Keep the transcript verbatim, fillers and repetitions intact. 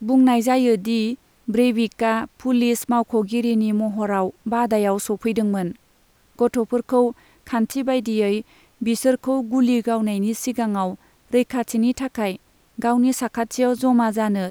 बुंनाय जायो दि ब्रेविकआ पुलिस मावख'गिरिनि महराव बादायाव सौफैदोंमोन, गथ'फोरखौ खान्थि बायदियै बिसोरखौ गुलि गावनायनि सिगाङाव रैखाथिनि थाखाय गावनि साखाथियाव जमा जानो